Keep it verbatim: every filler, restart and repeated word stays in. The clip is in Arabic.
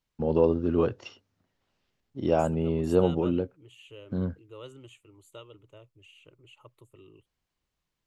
الموضوع ده دلوقتي، بس انت يعني زي ما بقول مستقبل لك. مش، مم. الجواز مش في المستقبل بتاعك، مش مش حاطه في